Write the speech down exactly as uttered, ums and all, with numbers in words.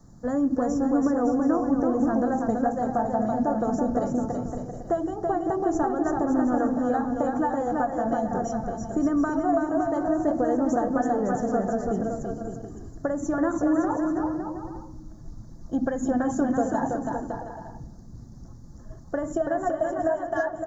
de impuestos número uno utilizando las teclas de departamento dos y tres. Tenga en cuenta que usamos la terminología tecla de departamentos. Sin embargo, estas teclas se pueden usar para diversos otros fines. Presiona uno y presiona subtotal. Presiona la tecla